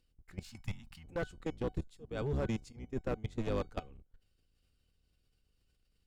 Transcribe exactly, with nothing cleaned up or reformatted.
কৃষিতে কীটনাশকের যথেচ্ছ ব্যবহারই চিনিতে তা মিশে যাওয়ার কারণ।